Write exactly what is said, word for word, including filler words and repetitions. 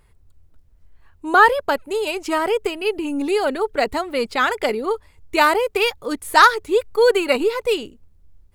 મારી પત્નીએ જ્યારે તેની ઢીંગલીઓનું પ્રથમ વેચાણ કર્યું ત્યારે તે ઉત્સાહથી કૂદી રહી હતી.